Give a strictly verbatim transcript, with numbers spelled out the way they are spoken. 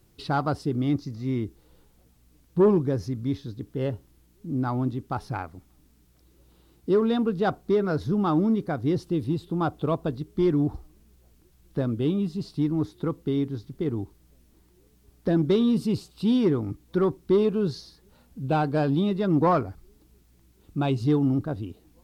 Deixava a semente de pulgas e bichos de pé na onde passavam. Eu lembro de apenas uma única vez ter visto uma tropa de peru. Também existiram os tropeiros de peru. Também existiram tropeiros da galinha de Angola, mas eu nunca vi.